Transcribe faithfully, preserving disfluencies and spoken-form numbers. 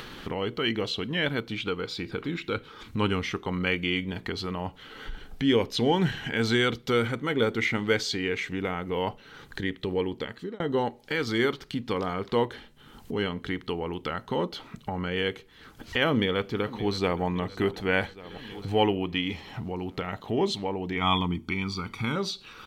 rajta. Igaz, hogy nyerhet is, de veszíthet is, de nagyon sokan megégnek ezen a piacon, ezért hát meglehetősen veszélyes világa a kriptovaluták világa, ezért kitaláltak olyan kriptovalutákat, amelyek elméletileg hozzá vannak kötve valódi valutákhoz, valódi állami pénzekhez,